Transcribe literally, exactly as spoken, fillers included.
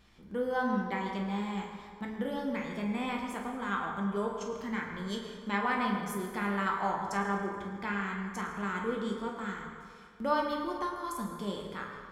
เรื่องใดกันแน่มันเรื่องไหนกันแน่ที่จะต้องลาออกกันยกชุดขนาดนี้แม้ว่าในหนังสือการลาออกจะระบุถึงการจากลาด้วยดีก็ตามโดยมีผู้ตั้งข้อสังเกตค่ะ